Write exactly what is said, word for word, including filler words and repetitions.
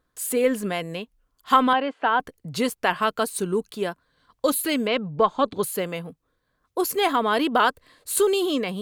Salesman ने हमारे साथ जिस तरह का सलूक किया उससे मैं बहुत गुस्से में हूँ। उसने हमारी बात सुनी ही नहीं।